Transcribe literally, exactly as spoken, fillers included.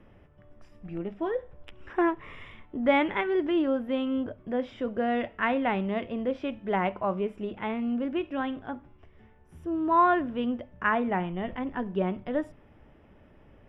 Beautiful? Then I will be using the sugar eyeliner in the shade black, obviously, and will be drawing a small winged eyeliner. And again, it is